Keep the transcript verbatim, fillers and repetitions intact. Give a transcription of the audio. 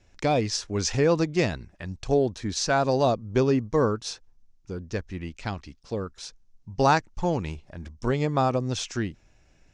Geis was hailed again and told to saddle up Billy Burt's, the deputy county clerk's, black pony and bring him out on the street.